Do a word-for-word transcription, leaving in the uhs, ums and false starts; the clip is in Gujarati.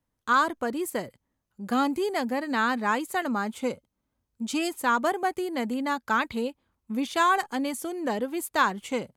આર પરિસર, ગાંધીનગરના રાયસણમાં છે, જે સાબરમતી નદીના કાંઠે, વિશાળ અને સુંદર વિસ્તાર છે.